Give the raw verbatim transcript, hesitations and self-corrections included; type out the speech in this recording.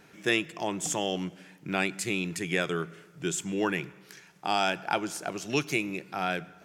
think on Psalm nineteen together this morning. Uh, I was I was looking uh,